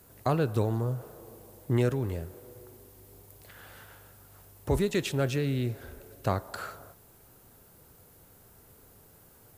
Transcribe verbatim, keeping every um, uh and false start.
ale dom nie runie. Powiedzieć nadziei tak.